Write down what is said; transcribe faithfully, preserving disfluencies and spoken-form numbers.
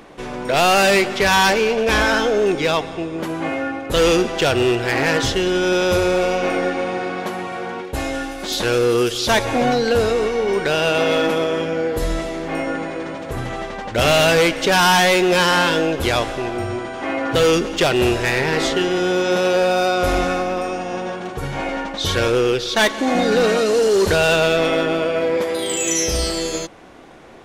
Đời trải ngang dọc từ trần hè xưa, sử sách lưu đời. Đời trải ngang dọc từ trần hè xưa, sử sách lưu đời.